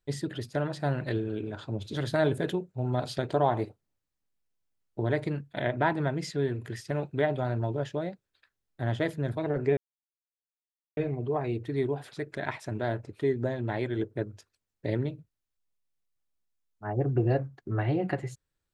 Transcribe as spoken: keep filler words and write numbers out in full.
ميسي وكريستيانو مثلا ال خمستاشر سنة اللي فاتوا هم سيطروا عليها، ولكن آه، بعد ما ميسي وكريستيانو بعدوا عن الموضوع شوية، أنا شايف إن الفترة الجاية الموضوع هيبتدي يروح في سكة أحسن بقى، تبتدي تبان المعايير اللي بجد. فاهمني؟ معايير بجد، ما هي كانت